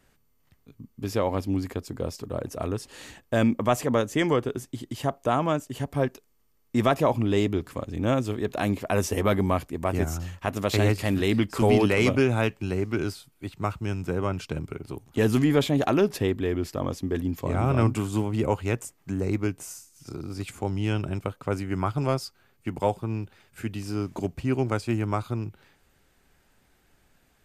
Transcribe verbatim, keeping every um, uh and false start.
bist ja auch als Musiker zu Gast oder als alles. Ähm, was ich aber erzählen wollte, ist, ich, ich habe damals, ich habe halt, ihr wart ja auch ein Label quasi, ne? Also ihr habt eigentlich alles selber gemacht. Ihr wart ja. jetzt, hattet wahrscheinlich ja, keinen Label-Code. So wie Label halt ein Label ist, ich mache mir selber einen Stempel. So. Ja, so wie wahrscheinlich alle Tape-Labels damals in Berlin vor allem. Ja, ne, und so wie auch jetzt Labels sich formieren, einfach quasi, wir machen was, wir brauchen für diese Gruppierung, was wir hier machen,